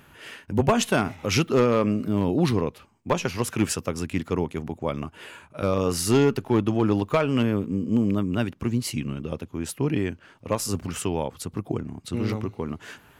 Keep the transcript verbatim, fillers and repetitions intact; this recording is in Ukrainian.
Бо бачите, Жит... Ужгород, бачиш, розкрився так за кілька років буквально, з такої доволі локальної, ну навіть провінційної, да, такої історії, раз запульсував. Це прикольно, це дуже mm-hmm. прикольно.